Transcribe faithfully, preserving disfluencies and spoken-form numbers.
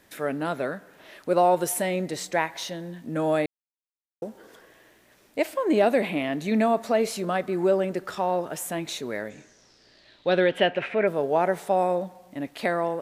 for another, with all the same distraction, noise. If, on the other hand, you know a place you might be willing to call a sanctuary, whether it's at the foot of a waterfall, in a carol